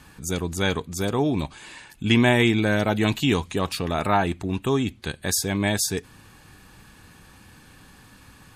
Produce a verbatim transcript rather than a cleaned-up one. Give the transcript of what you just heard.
zero zero zero uno, l'email radioanchio chiocciola rai punto it, sms